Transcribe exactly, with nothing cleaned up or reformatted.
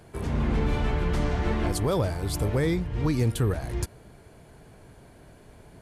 as well as the way we interact.